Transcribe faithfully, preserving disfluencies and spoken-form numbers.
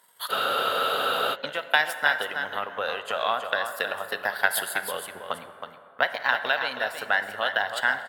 اینجا قصد نداریم اونها رو با ارجاعات و اصطلاحات تخصصی بازگو کنیم، ولی اغلب این دسته‌بندی‌ها در چند